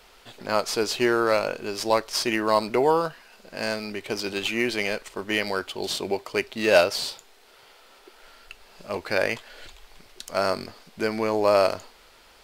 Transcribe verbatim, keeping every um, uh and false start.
Now it says here uh, it has locked the C D ROM door, and because it is using it for VMware Tools, so we'll click yes. Okay. Um, then we'll uh,